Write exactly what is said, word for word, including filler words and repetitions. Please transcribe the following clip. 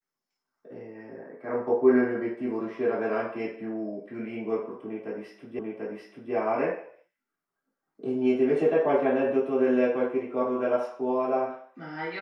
Ehm, che era un po' quello il mio obiettivo, riuscire ad avere anche più più lingue, opportunità di studia di studiare. E niente, invece te qualche aneddoto del qualche ricordo della scuola? Ma io